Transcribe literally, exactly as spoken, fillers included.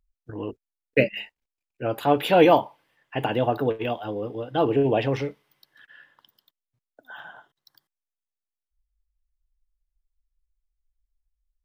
然后对，然后他票要，还打电话跟我要，哎，我我那我就玩消失。